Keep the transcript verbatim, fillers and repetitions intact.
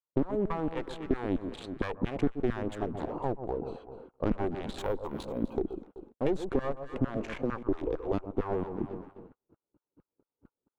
Long experienced that interfinancial helpless under these circumstances, most drugs can shortly let go.